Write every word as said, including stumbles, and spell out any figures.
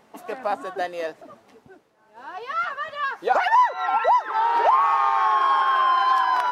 ¿Qué pasa, Daniel? ¡Ya, ya, vaya! ¡Ya!